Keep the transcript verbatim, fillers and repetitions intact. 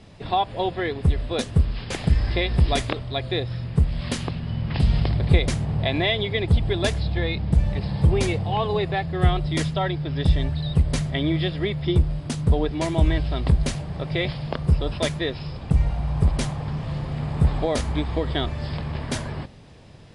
hop over it with your foot. Okay, like like this. Okay, and then you're gonna keep your legs straight and swing it all the way back around to your starting position, and you just repeat, but with more momentum. Okay, so it's like this. Four, do four counts.